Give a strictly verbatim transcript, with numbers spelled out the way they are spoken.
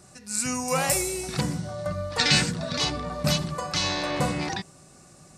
It's away.